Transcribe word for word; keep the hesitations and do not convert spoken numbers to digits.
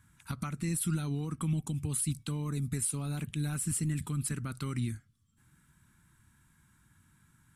Aparte de su labor como compositor, empezó a dar clases en el conservatorio.